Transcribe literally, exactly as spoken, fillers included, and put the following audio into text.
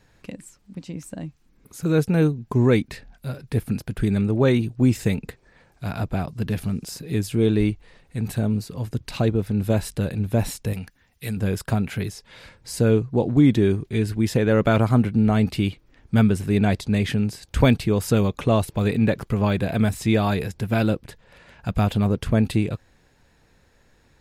would you say? So there's no great uh, difference between them. The way we think uh, about the difference is really in terms of the type of investor investing in those countries. So what we do is we say there are about one hundred ninety members of the United Nations, twenty or so are classed by the index provider M S C I as developed, about another twenty are